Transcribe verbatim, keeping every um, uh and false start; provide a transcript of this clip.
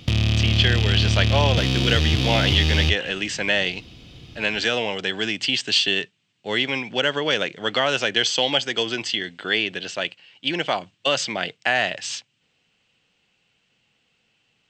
teacher where it's just like, oh, like do whatever you want and you're gonna get at least an A. And then there's the other one where they really teach the shit, or even whatever way. Like regardless, like there's so much that goes into your grade that it's like, even if I bust my ass,